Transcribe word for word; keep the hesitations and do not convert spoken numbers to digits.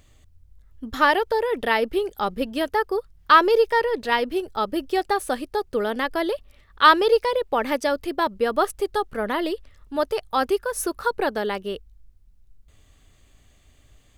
ଭାରତର ଡ୍ରାଇଭିଂ ଅଭିଜ୍ଞତାକୁ ଆମେରିକାର ଡ୍ରାଇଭିଂ ଅଭିଜ୍ଞତା ସହିତ ତୁଳନା କଲେ, ଆମେରିକାରେ ପଢ଼ାଯାଉଥିବା ବ୍ୟବସ୍ଥିତ ପ୍ରଣାଳୀ ମୋତେ ଅଧିକ ସୁଖପ୍ରଦ ଲାଗେ।